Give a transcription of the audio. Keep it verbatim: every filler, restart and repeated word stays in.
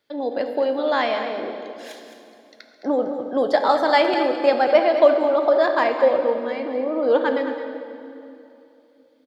หนูไปคุยเมื่อไหร่อะหนูหนูจะเอาสไลด์ที่หนูเตรียมไว้ไปให้เขาดูแล้วเขาจะหายโกรธหนูไหมหนูหนูจะทำยังไง